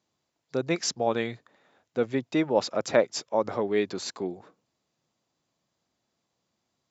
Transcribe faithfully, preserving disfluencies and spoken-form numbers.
The next morning, the victim was attacked on her way to school.